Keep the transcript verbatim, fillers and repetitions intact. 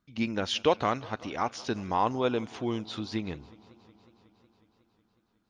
Gegen das Stottern hat die Ärztin Manuel empfohlen zu singen.